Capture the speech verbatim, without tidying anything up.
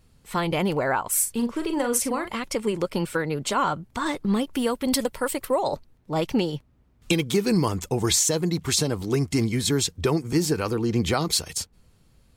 find anywhere else, including those who aren't actively looking for a new job, but might be open to the perfect role, like me. In a given month, over seventy percent of LinkedIn users don't visit other leading job sites.